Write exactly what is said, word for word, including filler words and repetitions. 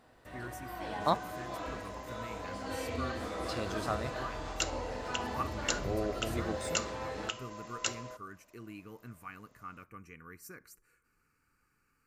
어? 제주산에? 오, 고기국수. Deliberately encouraged illegal and violent conduct on January sixth.